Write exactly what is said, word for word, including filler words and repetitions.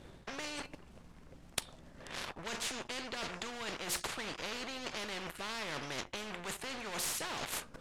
I mean, what you end up doing is creating an environment in, within yourself